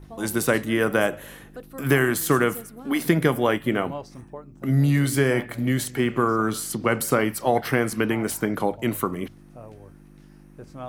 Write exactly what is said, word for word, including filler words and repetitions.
is this idea that there's sort of, we think of like, you know, music, newspapers, websites, all transmitting this thing called information.